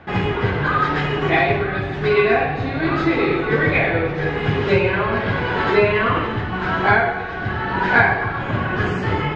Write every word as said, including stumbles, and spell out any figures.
Okay, we're going to speed it up, two and two. Here we go. Down, down, up, up.